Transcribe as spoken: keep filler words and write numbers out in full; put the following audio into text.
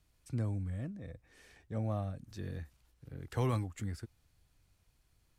스노우맨, 예. 영화 이제 겨울왕국 중에서